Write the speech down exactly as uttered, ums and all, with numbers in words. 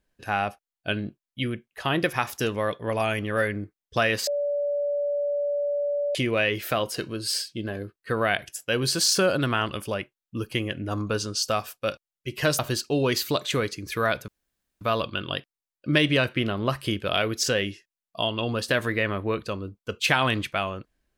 have, and you would kind of have to re- rely on your own players. Q A felt it was, you know, correct. There was a certain amount of like looking at numbers and stuff, but because stuff is always fluctuating throughout the development, like maybe I've been unlucky, but I would say on almost every game I've worked on, the, the challenge balance